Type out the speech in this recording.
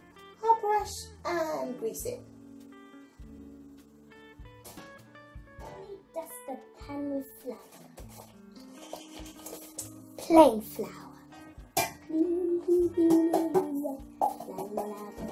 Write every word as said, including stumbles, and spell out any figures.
hot brush and grease it. Let me dust the pan with flour. Plain flour.